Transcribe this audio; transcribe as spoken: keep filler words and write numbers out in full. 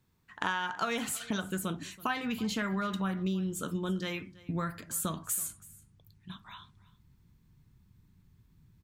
Uh, oh yes, I love this one. Finally, we can share worldwide memes of Monday work sucks.